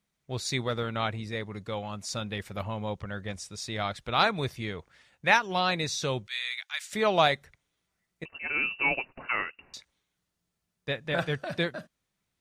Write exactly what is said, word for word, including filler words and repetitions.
We'll see whether or not he's able to go on Sunday for the home opener against the Seahawks. But I'm with you. That line is so big. I feel like it, they're, they're, they're, they're,